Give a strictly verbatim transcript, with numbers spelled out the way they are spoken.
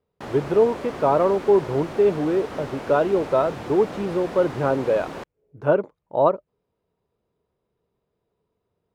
विद्रोह के कारणों को ढूंढते हुए अधिकारियों का दो चीजों पर ध्यान गया, धर्म और